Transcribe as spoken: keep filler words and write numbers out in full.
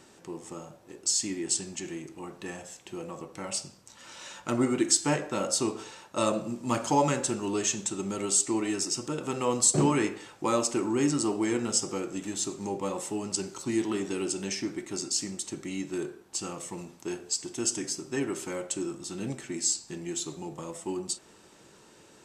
of uh, serious injury or death to another person. And we would expect that. So um, my comment in relation to the Mirror story is it's a bit of a non-story, whilst it raises awareness about the use of mobile phones, and clearly there is an issue because it seems to be that uh, from the statistics that they refer to that there's an increase in use of mobile phones.